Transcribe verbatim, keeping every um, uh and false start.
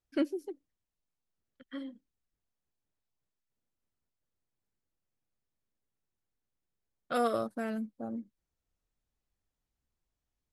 اه اه فعلا فعلا.